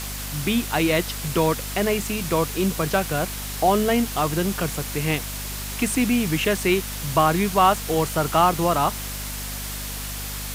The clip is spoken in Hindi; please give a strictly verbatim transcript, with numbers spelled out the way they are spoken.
B I H dot N I C dot in पर जाकर ऑनलाइन आवेदन कर सकते हैं। किसी भी विषय से बारहवीं पास और सरकार द्वारा